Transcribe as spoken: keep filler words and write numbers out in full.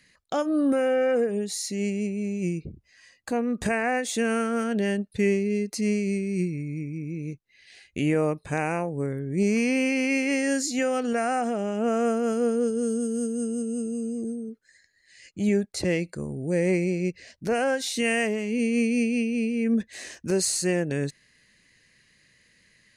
of mercy, compassion, and pity. Your power is your love. You take away the shame, the sinner's